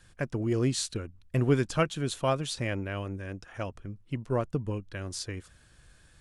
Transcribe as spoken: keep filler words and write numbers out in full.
At the wheel he stood, and with a touch of his father's hand now and then to help him, he brought the boat down safe.